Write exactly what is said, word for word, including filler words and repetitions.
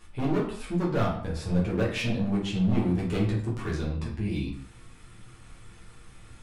He looked through the darkness in the direction in which he knew the gate of the prison to be.